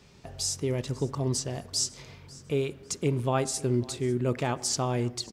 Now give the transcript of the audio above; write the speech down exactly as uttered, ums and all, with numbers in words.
theoretical concepts, it invites them to look outside